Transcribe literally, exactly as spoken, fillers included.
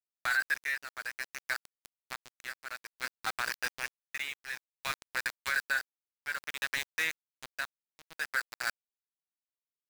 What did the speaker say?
para hacer que desaparezca este caso para después aparecer con triple, golpe de fuerza, pero finalmente estamos de personas